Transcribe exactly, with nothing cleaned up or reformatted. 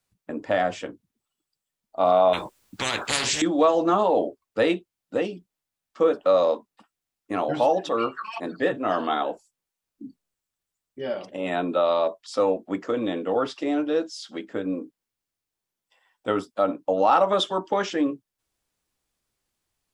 and passion. Uh, but as you well know, they they put a you know halter and bit in our mouth. Yeah, and uh, so we couldn't endorse candidates. We couldn't. There was a, a lot of us were pushing